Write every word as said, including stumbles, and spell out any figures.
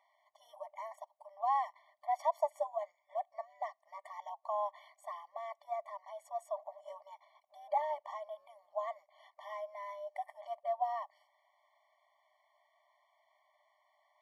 คีย์เวิร์ดอ้างสรรพคุณว่ากระชับสัดส่วนลดน้ำหนักนะคะแล้วก็สามารถที่จะทำให้ส่วนทรงองค์เอวเนี่ยดีได้ภายในหนึ่งวันภายในก็คือเรียกได้ว่า